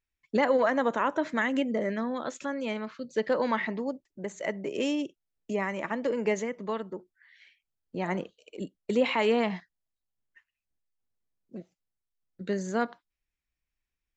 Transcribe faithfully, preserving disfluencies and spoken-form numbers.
لا، وانا بتعاطف معاه جدا ان هو اصلا يعني المفروض ذكائه محدود، بس قد ايه يعني عنده انجازات برضو. يعني ليه حياة. بالظبط.